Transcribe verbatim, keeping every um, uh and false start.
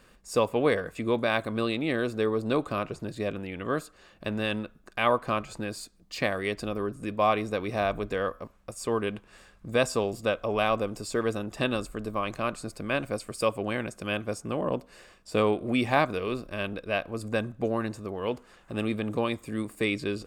self-aware. If you go back a million years, there was no consciousness yet in the universe, and then our consciousness chariots, in other words, the bodies that we have with their assorted vessels that allow them to serve as antennas for divine consciousness to manifest, for self-awareness to manifest in the world. So we have those, and that was then born into the world, and then we've been going through phases